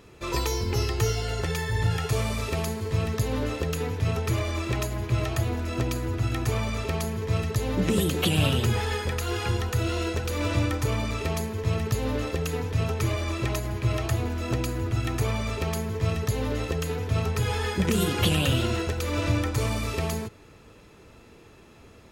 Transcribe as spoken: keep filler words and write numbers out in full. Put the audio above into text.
Big game. Big game.